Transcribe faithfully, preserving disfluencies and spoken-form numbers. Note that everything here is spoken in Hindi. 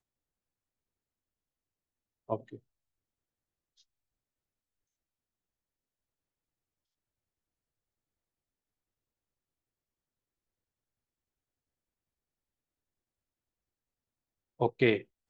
okay okay